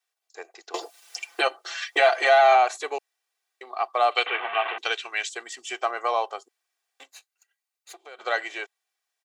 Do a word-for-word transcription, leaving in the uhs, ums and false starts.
ten titul. Jo, ja, ja s tebou a práve preto ho na tom treťom mieste. Myslím si, že tam je veľa otázník. Super, Dragič, že